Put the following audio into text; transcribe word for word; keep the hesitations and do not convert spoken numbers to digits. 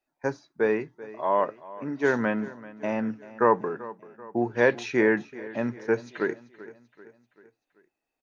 Hespe are Ingerman and Robert, who had shared ancestry.